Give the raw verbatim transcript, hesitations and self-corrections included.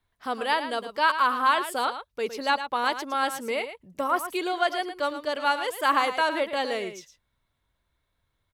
हमरा नबका आहारसँ पछिला पाँच मासमे दस किलो वजन कम करबामे सहायता भेटल अछि।